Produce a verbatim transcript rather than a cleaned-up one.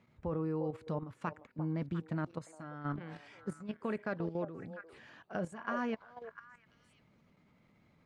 podporuju v tom fakt nebýt na to sám. Z několika důvodů. Za A je